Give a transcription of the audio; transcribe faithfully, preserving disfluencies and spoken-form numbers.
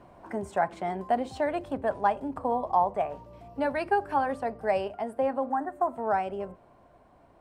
construction that is sure to keep it light and cool all day. Noriko colors are great as they have a wonderful variety of